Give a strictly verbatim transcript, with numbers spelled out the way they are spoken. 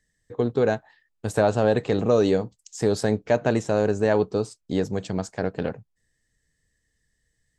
cultura, usted va a saber que el rodio se usa en catalizadores de autos y es mucho más caro que el oro.